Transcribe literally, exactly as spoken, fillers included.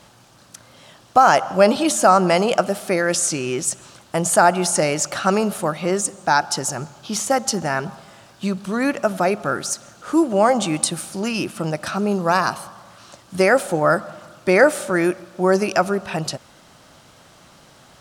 But when he saw many of the Pharisees and Sadducees coming for his baptism, he said to them, "You brood of vipers, who warned you to flee from the coming wrath? Therefore, bear fruit worthy of repentance."